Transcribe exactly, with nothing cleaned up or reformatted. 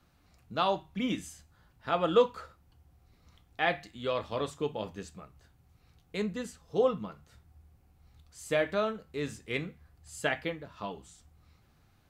Now, please have a look at your horoscope of this month. In this whole month, Saturn is in second house.